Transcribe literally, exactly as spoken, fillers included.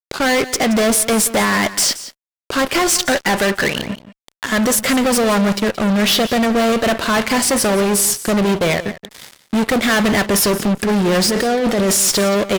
part of this is that podcasts are evergreen. Um, this kind of goes along with your ownership in a way, but a podcast is always going to be there. You can have an episode from three years ago that is still a